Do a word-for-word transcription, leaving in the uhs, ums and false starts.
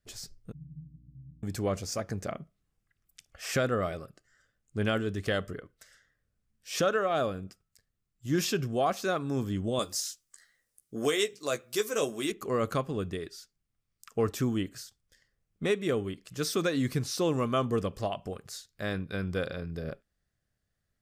just a movie to watch a second time. Shutter Island, Leonardo DiCaprio. Shutter Island, you should watch that movie once. Wait, like give it a week or a couple of days. Or two weeks. Maybe a week. Just so that you can still remember the plot points. And, and, uh, and, uh,